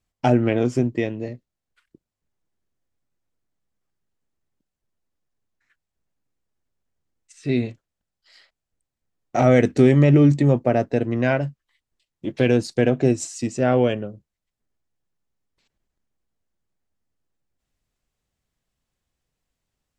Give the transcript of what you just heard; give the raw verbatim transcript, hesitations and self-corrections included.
Al menos se entiende. Sí. A ver, tú dime el último para terminar, y- pero espero que sí sea bueno.